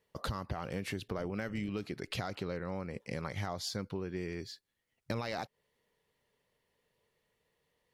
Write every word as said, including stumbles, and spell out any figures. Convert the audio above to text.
compound interest, but like whenever you look at the calculator on it and like how simple it is, and like I